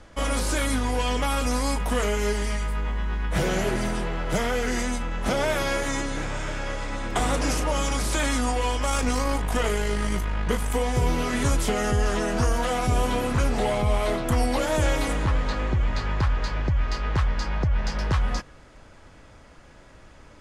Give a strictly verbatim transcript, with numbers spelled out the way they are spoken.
Before you turn around and walk away.